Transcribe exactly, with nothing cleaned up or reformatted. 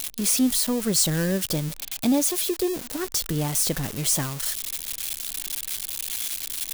You seem so reserved and, and as if you didn't want to be asked about yourself.